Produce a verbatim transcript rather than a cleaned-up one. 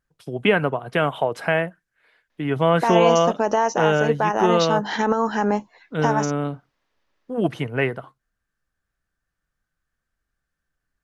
普遍的吧，这样好猜。比方برای说，استفاده از اعضای呃，一بدنشان个همه و همه توسط嗯、呃物品类的，